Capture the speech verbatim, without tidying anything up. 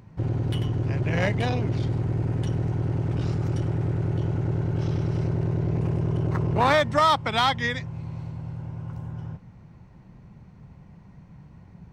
And there it goes. Go ahead, drop it. I'll get it.